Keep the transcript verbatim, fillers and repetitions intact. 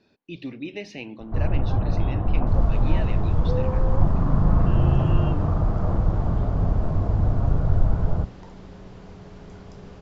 Iturbide se encontraba en su residencia en compañía de amigos cercanos.